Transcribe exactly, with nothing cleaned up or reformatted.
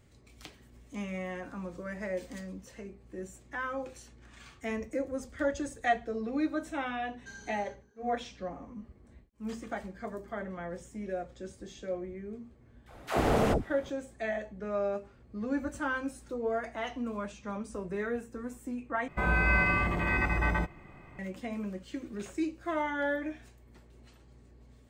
And I'm gonna go ahead and take this out. And it was purchased at the Louis Vuitton at Nordstrom. Let me see if I can cover part of my receipt up just to show you. It was purchased at the Louis Vuitton store at Nordstrom. So there is the receipt right there. And it came in the cute receipt card.